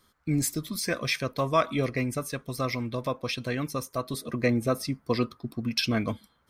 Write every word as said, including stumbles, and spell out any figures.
Instytucja oświatowa i organizacja pozarządowa posiadająca status organizacji pożytku publicznego